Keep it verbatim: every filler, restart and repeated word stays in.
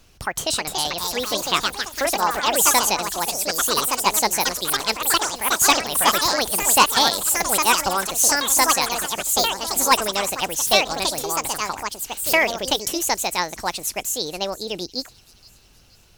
partition of A if three things happen. First of all, for every subset in the collection space C, that subset must be non-empty. Secondly, for every point in the set A, point X belongs to some subset of every state. This is like when we notice that every state will eventually belong to some color. Third, if we take two subsets out of the collection script C, then they will either be equal